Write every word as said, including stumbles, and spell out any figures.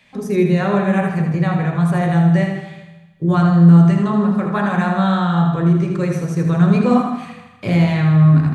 Posibilidad de volver a Argentina, pero más adelante, cuando tenga un mejor panorama político y socioeconómico, eh,